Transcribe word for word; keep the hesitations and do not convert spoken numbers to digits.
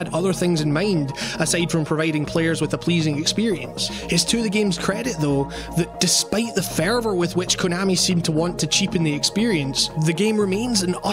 had other things in mind aside from providing players with a pleasing experience. It's to the game's credit though that despite the fervour with which Konami seemed to want to cheapen the experience, the game remains an